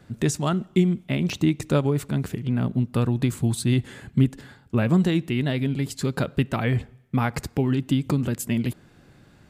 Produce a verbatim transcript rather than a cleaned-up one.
Das waren im Einstieg der Wolfgang Fellner und der Rudi Fussi mit leibernden Ideen eigentlich zur Kapitalmarktpolitik und letztendlich